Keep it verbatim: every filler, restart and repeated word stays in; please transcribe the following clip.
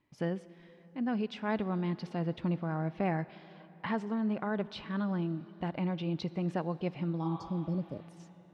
and though he tried to romanticize a twenty-four hour affair, has learned the art of channeling that energy into things that will give him long-term benefits.